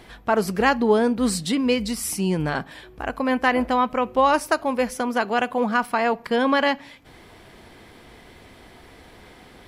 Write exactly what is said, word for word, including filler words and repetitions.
para os graduandos de medicina. Para comentar então a proposta, conversamos agora com Rafael Câmara,